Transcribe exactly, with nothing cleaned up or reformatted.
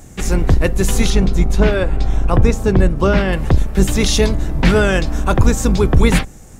A decision deter, I'll listen and learn. Position, burn, I glisten with wisdom.